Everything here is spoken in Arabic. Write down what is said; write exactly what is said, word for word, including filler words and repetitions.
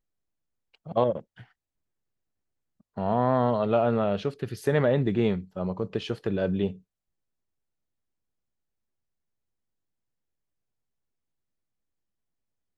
اه اه لا، انا شفت في السينما اند جيم، فما كنتش شفت اللي قبليه.